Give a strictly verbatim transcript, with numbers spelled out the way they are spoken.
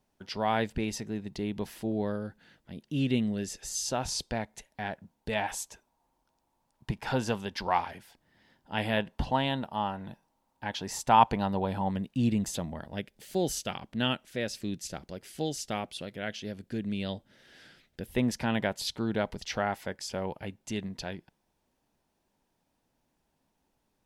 drive basically the day before. My eating was suspect at best because of the drive. I had planned on actually stopping on the way home and eating somewhere, like full stop, not fast food stop, like full stop so I could actually have a good meal. But things kind of got screwed up with traffic, so I didn't. I